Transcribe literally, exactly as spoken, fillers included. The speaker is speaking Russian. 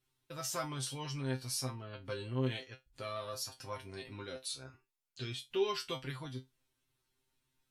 Это самое сложное, это самое больное, это софтварная эмуляция. То есть то, что приходит